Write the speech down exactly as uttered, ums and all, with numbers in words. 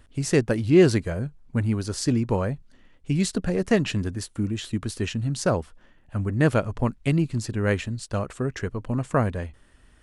He said that years ago, when he was a silly boy, he used to pay attention to this foolish superstition himself, and would never upon any consideration start for a trip upon a Friday.